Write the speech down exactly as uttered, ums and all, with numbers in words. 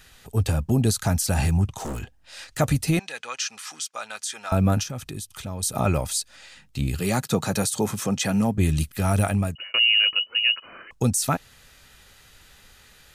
unter Bundeskanzler Helmut Kohl. Kapitän der deutschen Fußballnationalmannschaft ist Klaus Allofs. Die Reaktorkatastrophe von Tschernobyl liegt gerade einmal und zwei